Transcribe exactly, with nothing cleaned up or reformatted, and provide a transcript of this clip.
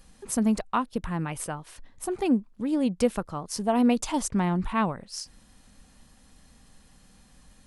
something to occupy myself, something really difficult so that I may test my own powers.